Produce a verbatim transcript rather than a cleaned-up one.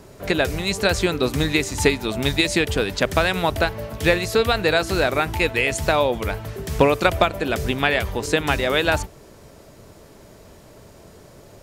que la administración dos mil dieciséis dos mil dieciocho de Chapa de Mota realizó el banderazo de arranque de esta obra. Por otra parte, la primaria José María Velasco